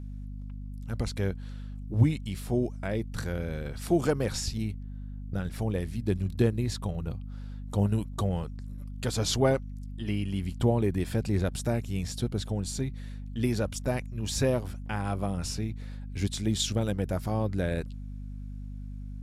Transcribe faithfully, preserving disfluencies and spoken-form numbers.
Hein, parce que, oui, il faut être... Euh, faut remercier, dans le fond, la vie de nous donner ce qu'on a. Qu'on nous, qu'on, que ce soit les, les victoires, les défaites, les obstacles et ainsi de suite, parce qu'on le sait, les obstacles nous servent à avancer. J'utilise souvent la métaphore de la,